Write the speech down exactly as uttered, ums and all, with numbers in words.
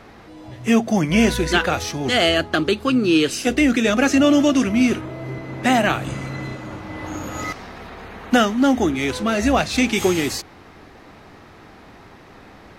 Eu conheço esse ah, cachorro. É, também conheço. Eu tenho que lembrar, senão não vou dormir. Pera aí. Não, não conheço, mas eu achei que conheci.